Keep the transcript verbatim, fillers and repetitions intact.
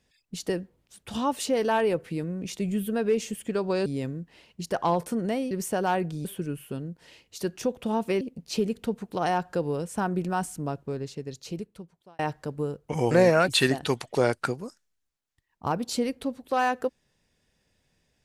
İşte tuhaf şeyler yapayım. İşte yüzüme beş yüz kilo boya giyeyim. İşte altın ne elbiseler giy sürülsün. İşte çok tuhaf el, çelik topuklu ayakkabı. Sen bilmezsin bak böyle şeyleri. Çelik topuklu ayakkabı O ne e, ya? iste. Çelik topuklu ayakkabı? Abi çelik topuklu ayakkabı